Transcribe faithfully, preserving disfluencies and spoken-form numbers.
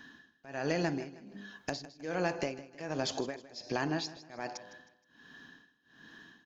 Paral·lelament, es millora la tècnica de les cobertes planes d'acabats.